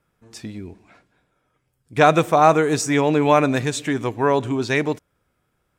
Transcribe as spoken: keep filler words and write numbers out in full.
to you. God the Father is the only one in the history of the world who was able